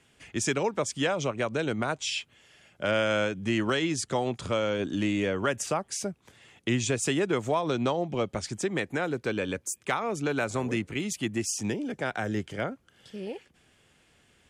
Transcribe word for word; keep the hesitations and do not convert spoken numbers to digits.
Et c'est drôle parce qu'hier, je regardais le match euh, des Rays contre euh, les Red Sox et j'essayais de voir le nombre, parce que tu sais, maintenant, tu as la, la petite case, là, la zone oui. des prises qui est dessinée là, quand, à l'écran. OK.